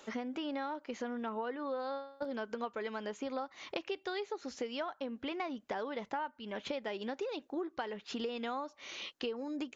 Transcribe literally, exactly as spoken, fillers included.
argentinos, que son unos boludos, y no tengo problema en decirlo, es que todo eso sucedió en plena dictadura, estaba Pinochet y no tiene culpa los chilenos que un dictador